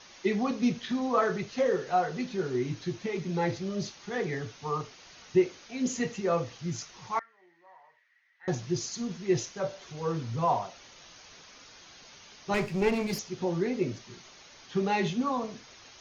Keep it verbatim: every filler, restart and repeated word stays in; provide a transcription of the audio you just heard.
it would be too arbitrary, arbitrary to take Majnun's prayer for the intensity of his carnal love as the Sufi step toward God, like many mystical readings do. To Majnun,